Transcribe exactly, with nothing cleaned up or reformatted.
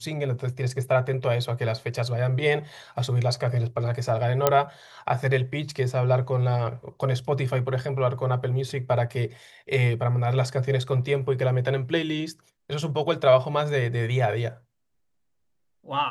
single, entonces tienes que estar atento a eso, a que las fechas vayan bien, a subir las canciones para que salgan en hora, hacer el pitch, que es hablar con la, con Spotify, por ejemplo, hablar con Apple Music para que, eh, para mandar las canciones con tiempo y que la metan en playlist. Eso es un poco el trabajo más de, de día a día. Wow.